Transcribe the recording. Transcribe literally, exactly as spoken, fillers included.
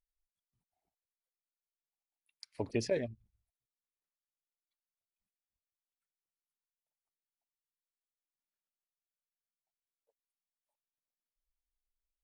Faut que tu essayes.